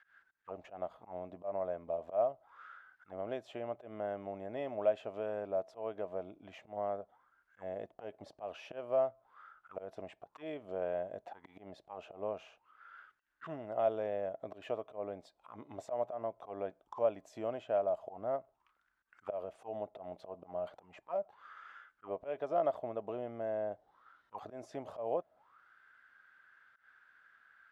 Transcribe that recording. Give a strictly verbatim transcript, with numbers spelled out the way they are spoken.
דברים שאנחנו דיברנו עליהם בעבר. אני ממליץ שאם אתם מעוניינים, אולי שווה לעצור רגע ולשמוע את פרק מספר שבע על היועץ המשפטי ואת הגיגים מספר שלוש על הדרישות המשא ומתן הקואליציוני שהיה לאחרונה והרפורמות המוצעות במערכת המשפט. ובפרק הזה אנחנו מדברים עם עורך דין שמחה רוט.